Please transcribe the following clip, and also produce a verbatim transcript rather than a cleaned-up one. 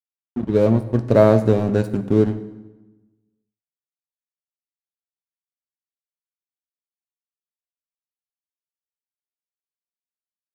programas por trás da, da estrutura.